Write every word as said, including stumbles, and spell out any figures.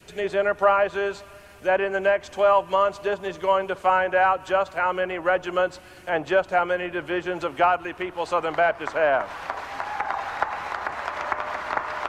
Disney's enterprises that in the next twelve months, Disney's going to find out just how many regiments and just how many divisions of godly people Southern Baptists have.